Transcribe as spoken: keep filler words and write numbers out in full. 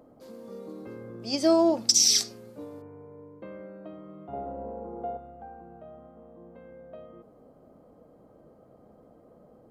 Wieso?